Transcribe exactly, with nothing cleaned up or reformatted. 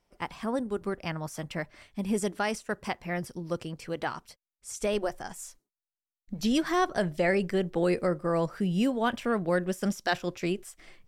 at Helen Woodward Animal Center and his advice for pet parents looking to adopt. Stay with us. Do you have a very good boy or girl who you want to reward with some special treats?